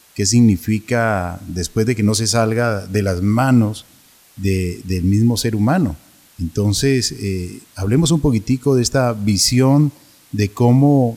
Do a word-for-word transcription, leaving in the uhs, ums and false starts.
¿Qué significa después de que no se salga de las manos de, del mismo ser humano? Entonces, eh, hablemos un poquitico de esta visión de cómo